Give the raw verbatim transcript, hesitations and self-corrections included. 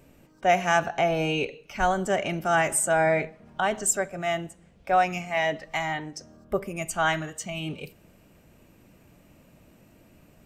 They have a calendar invite, so I just recommend going ahead and booking a time with a team if